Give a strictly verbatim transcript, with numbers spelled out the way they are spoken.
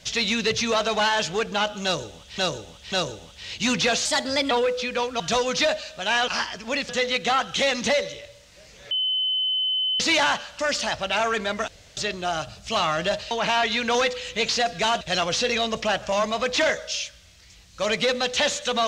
to you that you otherwise would not know. No, no. You just suddenly know it. You don't know. Told you, but I'll, I would if tell you God can tell you. See, I first happened, I remember, I was in uh, Florida. Oh, how you know it, except God. And I was sitting on the platform of a church. Going to give him a testimony.